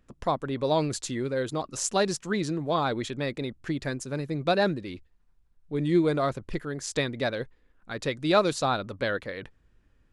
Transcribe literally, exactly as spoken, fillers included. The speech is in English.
The property belongs to you. There's not the slightest reason why we should make any pretense of anything but enmity. When you and Arthur Pickering stand together, I take the other side of the barricade.